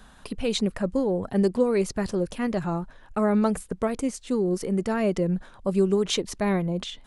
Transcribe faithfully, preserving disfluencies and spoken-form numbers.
occupation of Kabul and the glorious Battle of Kandahar are amongst the brightest jewels in the diadem of your lordship's baronage.